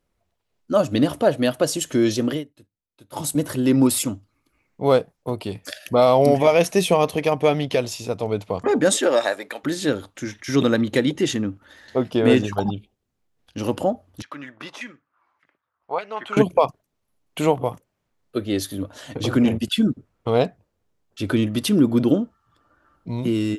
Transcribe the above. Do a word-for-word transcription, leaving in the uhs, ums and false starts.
Non, je m'énerve pas, je m'énerve pas, c'est juste que j'aimerais te, te transmettre l'émotion. Ouais, ok. Bah, on va rester sur un truc un peu amical si ça t'embête pas. Ouais, bien sûr, avec grand plaisir. Tou- Toujours dans l'amicalité chez nous. Ok, Mais vas-y, du coup, magnifique. je reprends. J'ai connu le bitume. Ouais, non, J'ai toujours connu- pas. Toujours pas. Ok, excuse-moi. J'ai Ok. connu le bitume. Ouais. J'ai connu le bitume, le goudron. Hmm.